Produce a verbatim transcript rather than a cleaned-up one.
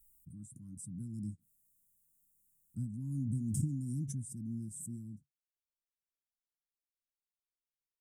of responsibility. I have long been keenly interested in this field.